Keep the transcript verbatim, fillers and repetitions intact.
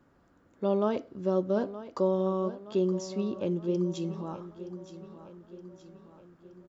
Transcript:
Lloyd Valberg, Goh Keng Swee and Wen Jinhua.